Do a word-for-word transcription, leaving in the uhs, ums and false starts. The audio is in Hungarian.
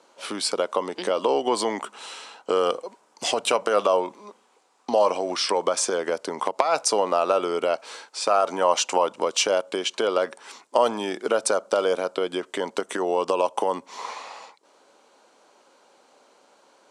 fűszerek, amikkel mm. dolgozunk. Hogyha például marhahúsról beszélgetünk, ha pácolnál előre szárnyast vagy, vagy sertést, tényleg annyi recept elérhető egyébként tök jó oldalakon,